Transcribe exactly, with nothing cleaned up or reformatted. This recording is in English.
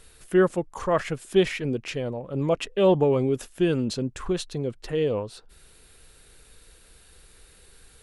fearful crush of fish in the channel, and much elbowing with fins and twisting of tails.